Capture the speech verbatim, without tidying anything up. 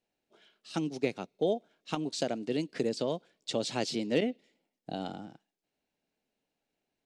한국에 갔고 한국 사람들은 그래서 저 사진을 어,